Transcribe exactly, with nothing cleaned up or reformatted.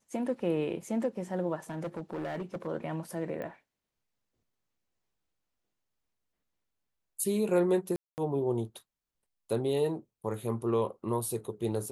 Siento que, siento que es algo bastante popular y que podríamos agregar. Sí, realmente es algo muy bonito. También, por ejemplo, no sé qué opinas